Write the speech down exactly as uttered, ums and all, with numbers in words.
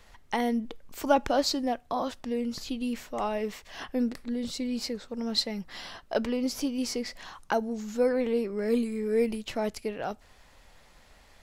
And for that person that asked Bloons T D five, I mean Bloons T D six, what am I saying? Uh, Bloons T D six, I will really, really, really try to get it up